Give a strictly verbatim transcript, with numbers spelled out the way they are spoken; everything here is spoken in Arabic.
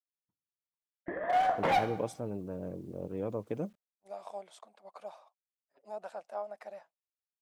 كنت حابب اصلا ال- الرياضة وكده. لا خالص، كنت بكرهها. انا دخلتها وانا كارهها.